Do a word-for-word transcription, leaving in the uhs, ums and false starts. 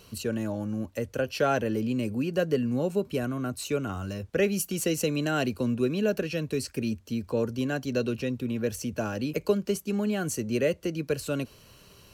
Convenzione ONU e tracciare le linee guida del nuovo piano nazionale. Previsti sei seminari con duemilatrecento iscritti, coordinati da docenti universitari e con testimonianze dirette di persone